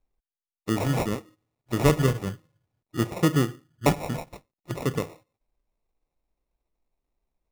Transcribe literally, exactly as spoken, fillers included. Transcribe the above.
Le juge de Vablervin, le freudeux marxiste, et prétor.